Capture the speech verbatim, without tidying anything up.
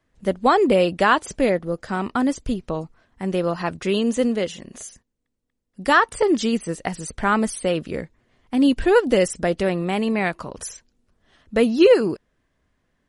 that one day God's Spirit will come on His people and they will have dreams and visions. God sent Jesus as His promised Savior, and He proved this by doing many miracles. But you,